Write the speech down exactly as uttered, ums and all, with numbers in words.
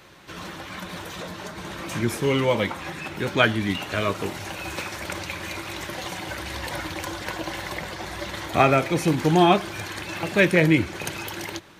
يصور الورق يطلع جديد على طول. هذا قسم طماط حطيته هني